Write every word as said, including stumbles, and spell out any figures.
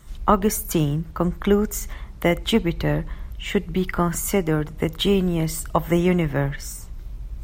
Augustine concludes that Jupiter should be considered the genius of the universe.